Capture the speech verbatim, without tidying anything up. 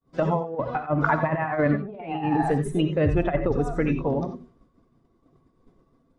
the whole um, agbada and chains and sneakers, which I thought was pretty cool.